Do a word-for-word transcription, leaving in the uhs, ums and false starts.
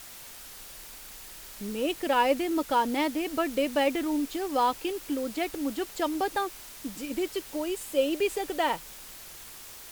में कराए दे मकानै दे बड्डे बैड्डरूम च वाक इन क्लोजैट्ट मूजब चंभत आं, जेह्दे च कोई सेई बी सकदा ऐ।